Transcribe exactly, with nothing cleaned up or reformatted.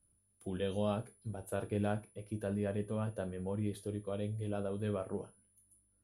Bulegoak, batzar-gelak, ekitaldi-aretoa eta memoria historikoaren gela daude barruan.